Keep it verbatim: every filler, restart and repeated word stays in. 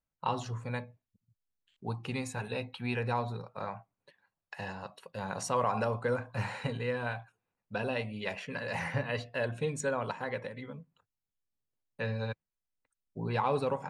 عاوز اشوف هناك. والكنيسه اللي هي الكبيره دي عاوز آه، آه، يعني اصور عندها وكده اللي هي بقى لها يجي عشرين ألفين سنه ولا حاجه تقريبا. آه، وعاوز اروح